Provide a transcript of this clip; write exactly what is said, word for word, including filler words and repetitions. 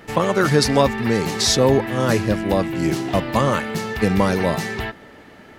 Father has loved me, so I have loved you. Abide in my love.